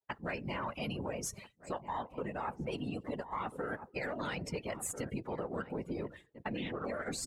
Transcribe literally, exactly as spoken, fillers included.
right now anyways, so I'll put it off. Maybe you could offer airline tickets to people that work with you. I mean, there are